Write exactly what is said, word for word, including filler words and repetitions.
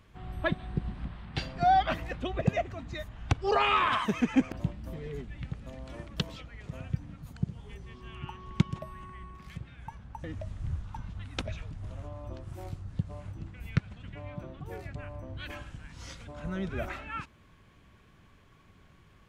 はい止めねえこっちおらー鼻水だ。